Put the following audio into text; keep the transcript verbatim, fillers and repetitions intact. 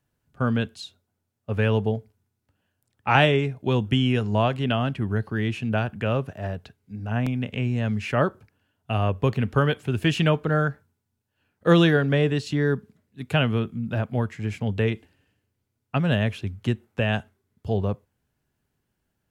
permits available. I will be logging on to recreation dot gov at nine a.m. sharp, uh, booking a permit for the fishing opener earlier in May this year, kind of a, that more traditional date. I'm going to actually get that pulled up.